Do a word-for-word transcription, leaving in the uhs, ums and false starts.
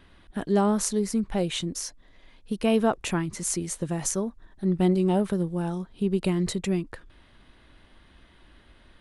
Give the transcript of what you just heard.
At last, losing patience, he gave up trying to seize the vessel, and bending over the well, he began to drink.